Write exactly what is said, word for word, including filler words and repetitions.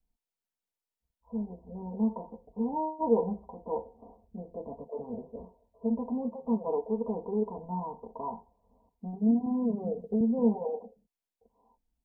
そうですね。なんか、その料を息子と言ってたところなんですよ。洗濯物とかんだらお小遣いくれるかなとか。うーん、でも、